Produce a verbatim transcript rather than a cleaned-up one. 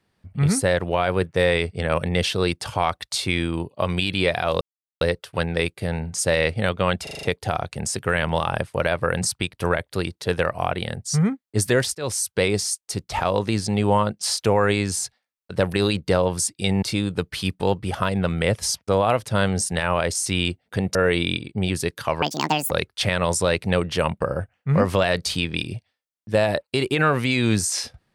You mm-hmm. said, why would they, you know, initially talk to a media outlet when they can say, you know, go on TikTok, Instagram Live, whatever, and speak directly to their audience? Mm-hmm. Is there still space to tell these nuanced stories that really delves into the people behind the myths? A lot of times now I see contemporary music coverage, you know, there's like channels like No Jumper mm-hmm. or Vlad T V, that it interviews